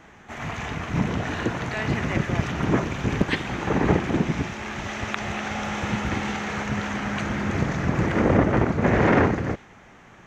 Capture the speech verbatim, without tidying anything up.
떨어져야 될 것 같아요.